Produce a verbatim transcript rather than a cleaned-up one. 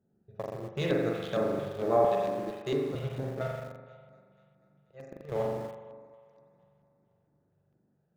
inteira para deixar o isolar o T F T P, para a gente comprar essa de óleo.